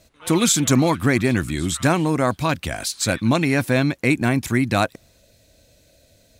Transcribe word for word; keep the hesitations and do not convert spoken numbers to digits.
To listen to more great interviews, download our podcasts at money f m eight nine three dot